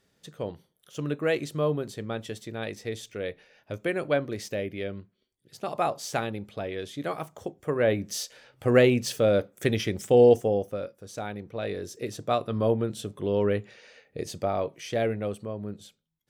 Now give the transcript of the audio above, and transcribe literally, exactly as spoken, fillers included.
to come. Some of the greatest moments in Manchester United's history have been at Wembley Stadium. It's not about signing players. You don't have cup parades, parades for finishing fourth or for, for signing players. It's about the moments of glory. It's about sharing those moments